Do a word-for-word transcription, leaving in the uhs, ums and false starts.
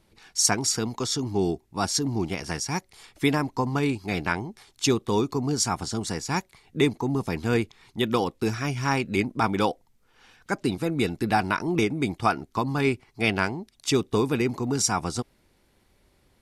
Sáng sớm có sương mù và sương mù nhẹ rải rác, phía Nam có mây, ngày nắng, chiều tối có mưa rào và dông rải rác, đêm có mưa vài nơi, nhiệt độ từ hai mươi hai đến ba mươi độ. Các tỉnh ven biển từ Đà Nẵng đến Bình Thuận có mây, ngày nắng, chiều tối và đêm có mưa rào và dông.